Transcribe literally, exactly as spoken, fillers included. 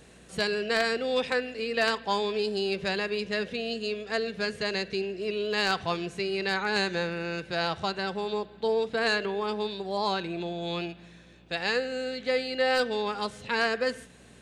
أرسلنا نوحا إلى قومه فلبث فيهم ألف سنة إلا خمسين عاما فأخذهم الطوفان وهم ظالمون فأنجيناه وأصحاب السفينة